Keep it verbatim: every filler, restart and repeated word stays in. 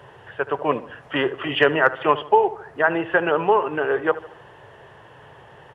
ستكون في في جامعة سيونس بو، يعني سن